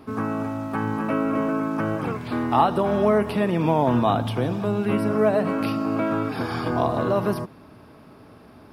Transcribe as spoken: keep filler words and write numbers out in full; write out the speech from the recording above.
I don't work anymore, my trimble is a wreck. All of us